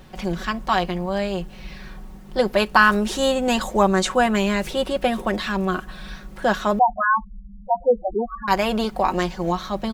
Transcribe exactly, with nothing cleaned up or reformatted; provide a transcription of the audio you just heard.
ถึงขั้นต่อยกันเว้ยหรือไปตามพี่ในครัวมาช่วยไหมอะพี่ที่เป็นคนทำอะเผื่อเขาบอกว่าจะคุยกับลูกค้าได้ดีกว่าหมายถึงว่าเขาเป็น